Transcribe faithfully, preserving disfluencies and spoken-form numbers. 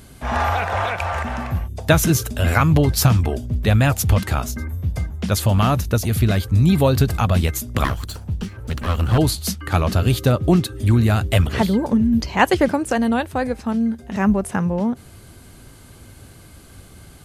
Das ist Rambo Zambo, der März-Podcast. Das Format, das ihr vielleicht nie wolltet, aber jetzt braucht. Mit euren Hosts Carlotta Richter und Julia Emrich. Hallo und herzlich willkommen zu einer neuen Folge von Rambo Zambo.